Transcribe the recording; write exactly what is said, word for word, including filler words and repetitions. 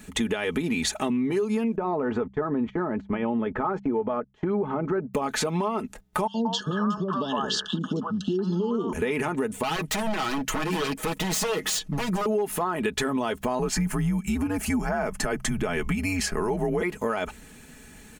to diabetes, a million dollars of term insurance may only cost you about two hundred bucks a month. Call Term Provider. Speak with Big Lou at eight hundred, five two nine, two eight five six. Big Lou will find a term life policy for you even if you have type two diabetes or overweight or have